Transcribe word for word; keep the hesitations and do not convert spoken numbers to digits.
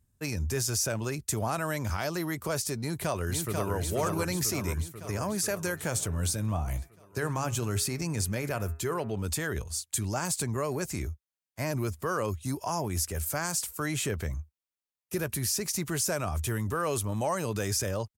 and disassembly to honoring highly requested new colors new for colors the award-winning seating, they always have their customers in mind. Their modular seating is made out of durable materials to last and grow with you. And with Burrow, you always get fast, free shipping. Get up to sixty percent off during Burrow's Memorial Day sale